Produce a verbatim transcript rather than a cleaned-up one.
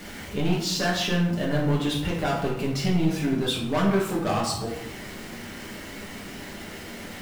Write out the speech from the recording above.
in each session, and then we'll just pick up and continue through this wonderful gospel.